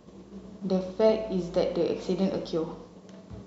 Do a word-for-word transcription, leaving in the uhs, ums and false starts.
the fact is that the accident occurred